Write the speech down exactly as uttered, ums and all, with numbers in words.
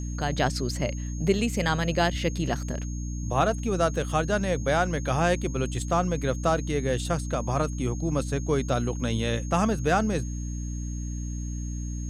का जासूस है। दिल्ली से नामानिगार शकील अख्तर। भारत की वज़ारत ख़ारिजा ने एक बयान में कहा है कि बलूचिस्तान में गिरफ्तार किए गए शख्स का भारत की हुकूमत से कोई ताल्लुक नहीं है। ताहम इस बयान में